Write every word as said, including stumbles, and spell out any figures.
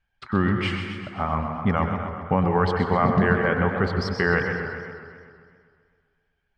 Scrooge, um, you know, one of the worst people out there, had no Christmas spirit.